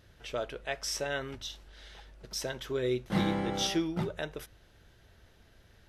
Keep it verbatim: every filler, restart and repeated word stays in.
Try to accent, accentuate the, the two and the